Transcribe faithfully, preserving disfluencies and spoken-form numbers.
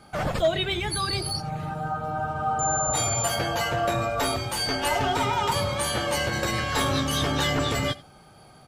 Sorry भैया sorry.